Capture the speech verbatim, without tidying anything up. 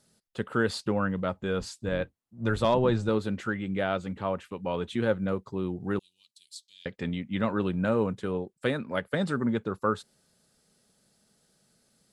to Chris Doering about this, that there's always those intriguing guys in college football that you have no clue really what to expect, and you, you don't really know until fan like fans are going to get their first